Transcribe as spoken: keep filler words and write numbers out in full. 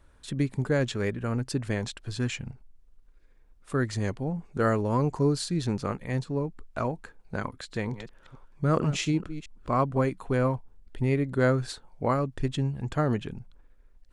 should be congratulated on its advanced position. For example, there are long closed seasons on antelope, elk, now extinct, mountain sheep, bobwhite quail, pinnated grouse, wild pigeon, and ptarmigan,